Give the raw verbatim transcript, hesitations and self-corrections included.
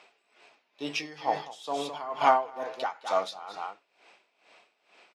啲豬紅鬆泡泡，一夾就散